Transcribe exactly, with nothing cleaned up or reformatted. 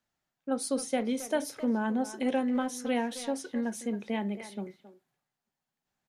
Los socialistas rumanos eran más reacios en la simple anexión.